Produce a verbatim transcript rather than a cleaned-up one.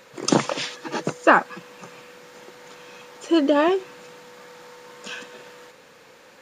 So, today,